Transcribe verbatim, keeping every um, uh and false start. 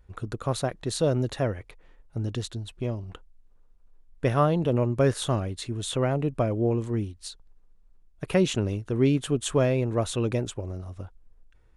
could the Cossack discern the Terek and the distance beyond. Behind and on both sides he was surrounded by a wall of reeds. Occasionally the reeds would sway and rustle against one another.